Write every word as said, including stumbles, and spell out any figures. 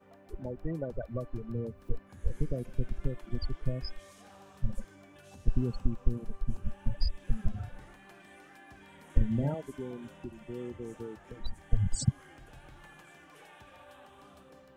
My game, I got lucky and lived, but I think I took a pick for this request. Uh, the B S B thing with the request combined. And now the game is getting very, very, very close to points.